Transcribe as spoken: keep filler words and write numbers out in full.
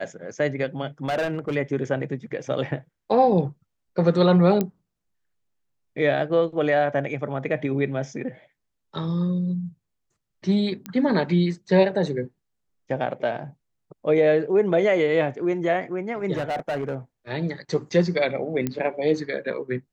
Saya juga kema- kemarin kuliah jurusan itu juga soalnya. Oh, kebetulan banget. Ya, aku kuliah teknik informatika di U I N, Mas. Oh, di di mana? Di Jakarta juga? Jakarta. Oh ya, U I N banyak ya, ya. U I N, Ja- U I N-nya U I N Ya, Jakarta gitu. banyak. Jogja juga ada U I N, Surabaya juga ada U I N.